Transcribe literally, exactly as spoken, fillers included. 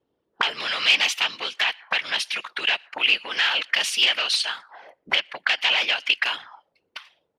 El monument està envoltat per una estructura poligonal que s'hi adossa, d'època talaiòtica.